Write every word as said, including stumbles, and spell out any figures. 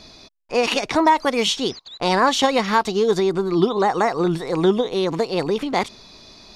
Uh, come back with your sheep, and I'll show you how to use a leafy veg.